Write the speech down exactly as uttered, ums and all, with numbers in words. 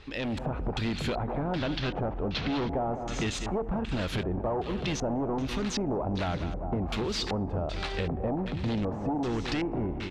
im Fachbetrieb für Agrar-, Landwirtschaft und Biogas ist Ihr Partner für den Bau und die Sanierung von Siloanlagen. Infos unter m m Bindestrich silo punkt de.